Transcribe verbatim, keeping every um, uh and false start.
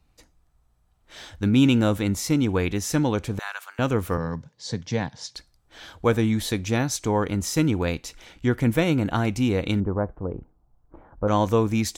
The meaning of insinuate is similar to that of another verb, suggest. Whether you suggest or insinuate, you're conveying an idea indirectly. But although these